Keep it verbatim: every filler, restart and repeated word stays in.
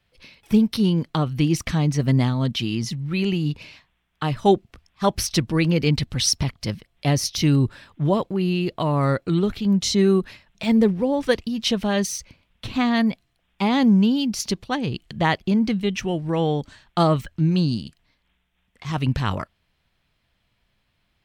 thinking of these kinds of analogies really, I hope, helps to bring it into perspective as to what we are looking to and the role that each of us can and needs to play, that individual role of me having power.